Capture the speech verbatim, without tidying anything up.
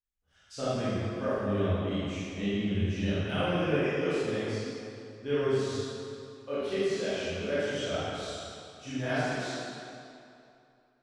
something preferably on a beach, maybe even a gym. Not only did I get those things, there was a kids session with exercise, gymnastics,